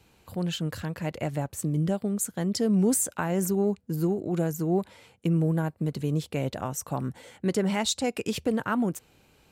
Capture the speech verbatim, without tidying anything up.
chronischen Krankheit Erwerbsminderungsrente, muss also so oder so im Monat mit wenig Geld auskommen. Mit dem Hashtag Ich bin Armuts